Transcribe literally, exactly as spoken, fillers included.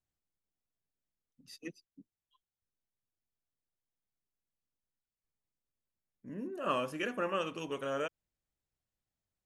Sí, sí. No, si quieres ponérmelo tú, porque la verdad